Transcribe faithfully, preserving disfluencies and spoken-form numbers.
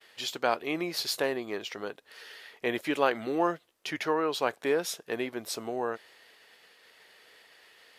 just about any sustaining instrument. And if you'd like more tutorials like this and even some more